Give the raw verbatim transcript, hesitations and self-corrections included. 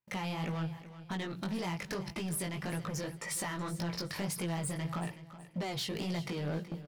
kájáról, hanem a világ top tíz zenekara között számon tartott fesztiválzenekar belső életéről,